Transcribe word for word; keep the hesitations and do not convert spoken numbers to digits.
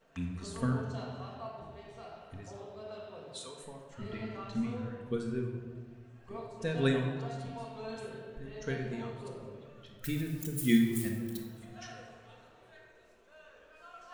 Because for it is so far from being timid or inquisitive, steadily on the distance, penetrated the obstacle which impeded the view and